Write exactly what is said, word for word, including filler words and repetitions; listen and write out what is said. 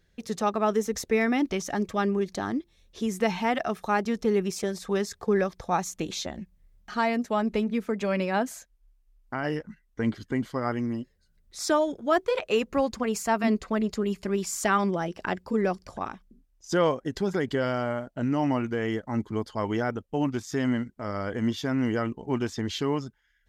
To talk about this experiment is Antoine Moulton. He's the head of Radio Télévision Suisse Couleur trois station. Hi, Antoine. Thank you for joining us. Hi. Thank you. Thanks for having me. So what did April twenty-seventh, twenty twenty-three sound like at Couleur trois? So it was like a, a normal day on Couleur trois. We had all the same uh, emission. We had all the same shows.